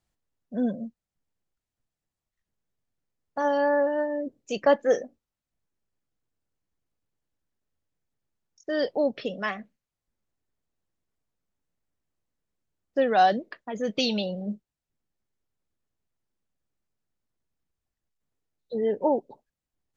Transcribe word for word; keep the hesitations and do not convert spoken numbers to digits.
嗯，呃，几个字？是物品吗？是人还是地名？植物？